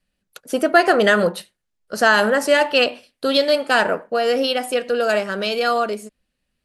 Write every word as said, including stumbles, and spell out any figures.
Sí te puede caminar mucho. O sea, es una ciudad que tú yendo en carro puedes ir a ciertos lugares a media hora,